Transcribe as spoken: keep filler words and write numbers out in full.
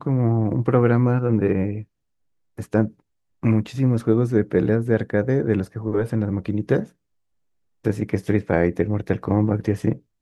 como un programa donde están muchísimos juegos de peleas de arcade de los que juegas en las maquinitas. Así que Street Fighter, Mortal Kombat y así.